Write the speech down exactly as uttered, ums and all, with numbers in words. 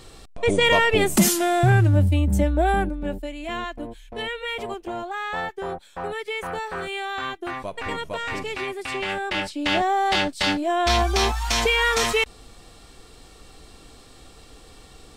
Vai ser a minha semana, meu fim de semana, meu feriado, meu remédio controlado, o meu disco arranhado, naquela parte que diz eu te amo, te amo, te amo, te amo, te amo.